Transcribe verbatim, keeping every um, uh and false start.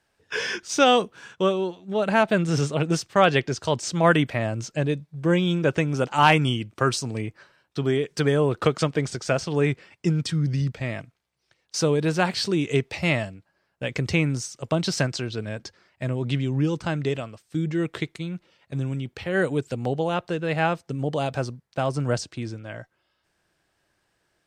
So well, what happens is or this project is called Smarty Pans, and it's bringing the things that I need personally to be to be able to cook something successfully into the pan. So it is actually a pan that contains a bunch of sensors in it, and it will give you real-time data on the food you're cooking. And then when you pair it with the mobile app that they have, the mobile app has a thousand recipes in there.